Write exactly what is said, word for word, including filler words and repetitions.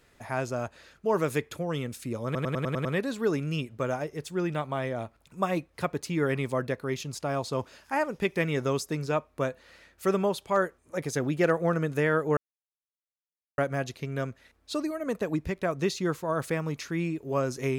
has a more of a Victorian feel, and, and, and, and it is really neat, but I, it's really not my uh, my cup of tea or any of our decoration style, so I haven't picked any of those things up. But for the most part, like I said, we get our ornament there or at Magic Kingdom. So the ornament that we picked out this year for our family tree was a